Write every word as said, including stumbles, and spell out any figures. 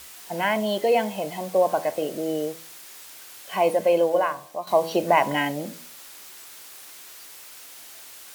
แต่หน้านี้ก็ยังเห็นทำตัวปกติดีใครจะไปรู้ล่ะว่าเขาคิดแบบนั้น